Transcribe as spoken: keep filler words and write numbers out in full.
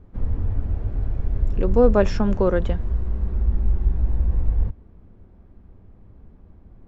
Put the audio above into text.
любой в большом городе